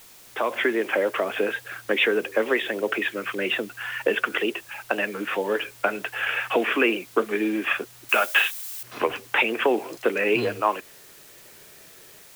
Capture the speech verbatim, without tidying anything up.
talk through the entire process, make sure that every single piece of information is complete, and then move forward and hopefully remove that painful delay mm. and non